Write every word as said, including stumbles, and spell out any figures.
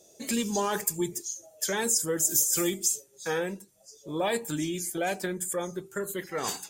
Lightly marked with transverse stripes and lightly flattened from the perfect round.